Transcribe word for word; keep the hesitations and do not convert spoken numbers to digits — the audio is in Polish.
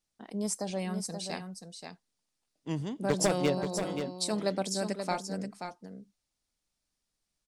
niestarzejącym, niestarzejącym się. się. Mhm, bardzo, dokładnie, dokładnie. Ciągle bardzo ciągle adekwatnym. Bardzo adekwatnym.